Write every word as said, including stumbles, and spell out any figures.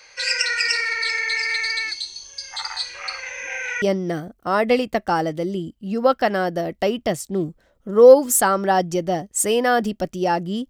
ಯನ್ನ ಆಡಳಿತ ಕಾಲದಲ್ಲಿ ಯುವಕನಾದ ಟೈಟಸ್‌ನು ರೋವ್ ಸಾಮ್ರಾಜ್ಯದ ಸೇನಾಧಿಪತಿಯಾಗಿ